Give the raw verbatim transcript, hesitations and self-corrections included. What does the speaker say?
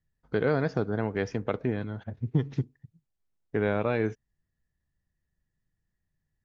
Pero en eso tendremos que decir en partida, ¿no? Que la verdad es